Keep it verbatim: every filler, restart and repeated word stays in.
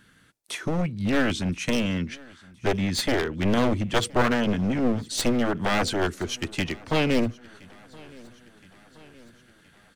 two years and change that he's here. We know he just brought in a new senior advisor for strategic planning.